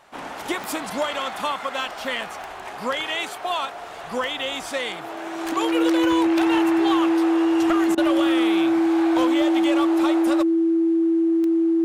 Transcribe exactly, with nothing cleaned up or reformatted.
Gibson's right on top of that chance. Grade A spot, grade A save. Move to the middle, and that's blocked. Turns it away. Oh, he had to get up tight to the